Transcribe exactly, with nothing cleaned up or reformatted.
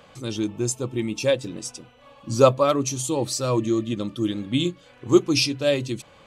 же достопримечательности. За пару часов с аудиогидом Touring Bee вы посчитаете